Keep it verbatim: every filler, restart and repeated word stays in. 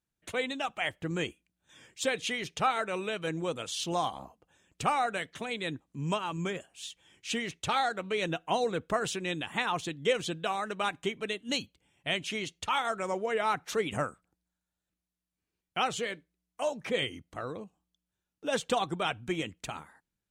cleaning up after me. Said she's tired of living with a slob, tired of cleaning my mess. She's tired of being the only person in the house that gives a darn about keeping it neat, and she's tired of the way I treat her. I said, okay, Pearl, let's talk about being tired.